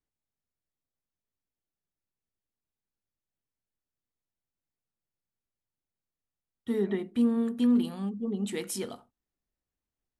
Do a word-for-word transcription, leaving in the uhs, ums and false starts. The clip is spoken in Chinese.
对对对，濒濒临濒临绝迹了。